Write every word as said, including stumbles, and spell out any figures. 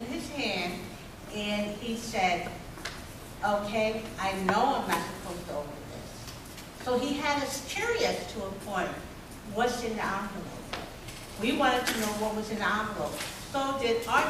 his hand, and he said, okay, I know I'm not supposed to open this. So he had us curious to a point, what's in the envelope? We wanted to know what was in the envelope. So did our